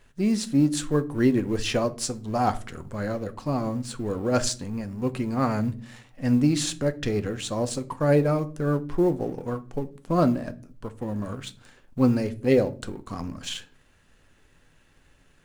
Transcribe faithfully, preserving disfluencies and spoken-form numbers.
These feats were greeted with shouts of laughter by other clowns who were resting and looking on, and these spectators also cried out their approval or poked fun at the performers when they failed to accomplish.